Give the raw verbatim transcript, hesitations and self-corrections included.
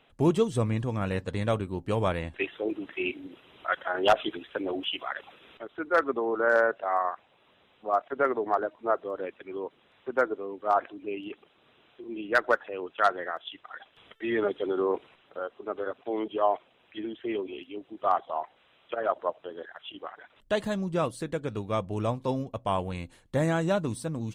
ဗိုလ်ချုပ်ဇော်မင်းထွန်းကလည်းသတင်းထောက်တွေကိုပြောပါတယ်။သေဆုံးသူတွေအထံရရှိသူ၁၂ဦးရှိပါတယ်။စစ်တပ်ကတော်လည်းဒါဟိုစစ်တပ်ကတော်မှလည်းခုနပြောတဲ့ကျွန်တော်တို့စစ်တပ်ကတော်ကလူတွေလူတွေရက်ွက်ထဲကိုကြားခဲ့တာရှိပါတယ်။ပြီးရင်ကျွန်တော်တို့ခုနပြောတဲ့ဖုန်းကြောင်းပြည်သူ့စေယုံရဲ့ရုပ်ကူတာဆောင်ကြားရောက်တော့ပြခဲ့တာရှိပါတယ်။တိုက်ခိုက်မှုကြောင့်စစ်တပ်ကတော်ကဗိုလ်လောင်းသုံးဦးအပါအဝင်ဒဏ်ရာရသူ၁၂ဦး